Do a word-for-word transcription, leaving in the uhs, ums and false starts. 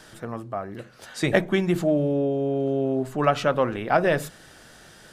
se non sbaglio, sì. E quindi fu, fu lasciato lì. Adesso